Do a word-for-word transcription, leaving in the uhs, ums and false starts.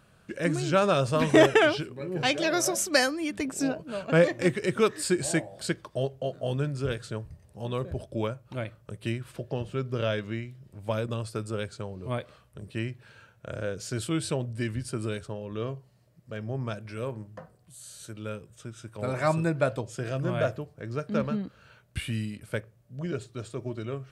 Exigeant oui. dans le sens de... Je... Avec les ressources humaines, il est exigeant. Ben, écoute, c'est, c'est, c'est qu'on on, on a une direction. On a un pourquoi. Ouais. OK? Il faut continuer de driver vers dans cette direction-là. Ouais. OK? Euh, c'est sûr, si on dévie de cette direction-là, ben moi, ma job, c'est de la... C'est qu'on, ramener le bateau. C'est ramener ouais. le bateau, exactement. Mm-hmm. Puis, fait oui, de, de ce côté-là,